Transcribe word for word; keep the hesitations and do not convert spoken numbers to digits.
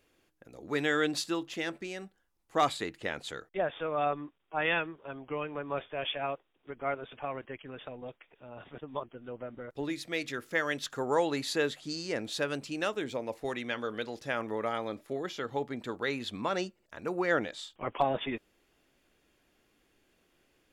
And the winner and still champion, prostate cancer. Yeah, so um, I am. I'm growing my mustache out, regardless of how ridiculous I'll look uh, for the month of November. Police Major Ferenc Karolyi says he and seventeen others on the forty-member Middletown, Rhode Island force are hoping to raise money and awareness. Our policy is